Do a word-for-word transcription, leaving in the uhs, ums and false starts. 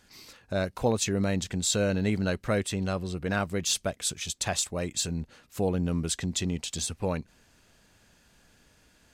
Uh, quality remains a concern, and even though protein levels have been average, specs such as test weights and falling numbers continue to disappoint.